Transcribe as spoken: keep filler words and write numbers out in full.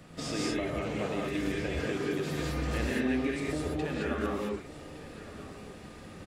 See about money to do anything, and then getting some tender.